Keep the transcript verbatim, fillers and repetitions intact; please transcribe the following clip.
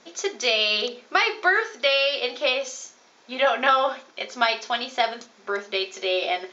Today, my birthday, in case you don't know, it's my twenty-seventh birthday today, and